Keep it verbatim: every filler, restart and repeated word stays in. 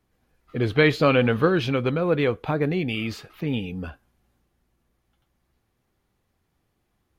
It is based on an inversion of the melody of Paganini's theme.